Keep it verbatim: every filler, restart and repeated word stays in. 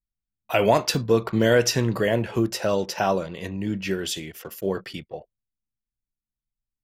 I want to book Meriton Grand Hotel Tallinn in New Jersey for four people.